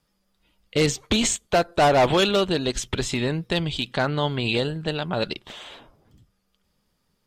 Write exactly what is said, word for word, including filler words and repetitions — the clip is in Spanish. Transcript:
Es bis-tatarabuelo del expresidente mexicano Miguel de la Madrid.